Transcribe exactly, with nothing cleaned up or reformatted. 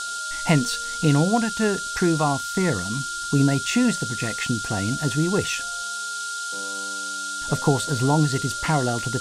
Hence, in order to prove our theorem, we may choose the projection plane as we wish. Of course, as long as it is parallel to the